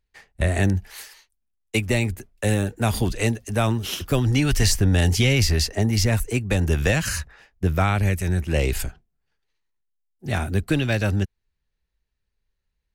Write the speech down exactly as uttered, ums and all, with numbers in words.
Uh, en ik denk, uh, nou goed, en dan komt het Nieuwe Testament, Jezus, en die zegt, ik ben de weg, de waarheid en het leven. Ja, dan kunnen wij dat met